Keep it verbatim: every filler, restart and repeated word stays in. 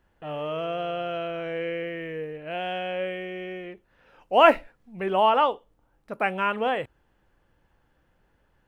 เอ้ยเอ้ยโอ๊ยไม่รอแล้วจะแต่งงานเว้ย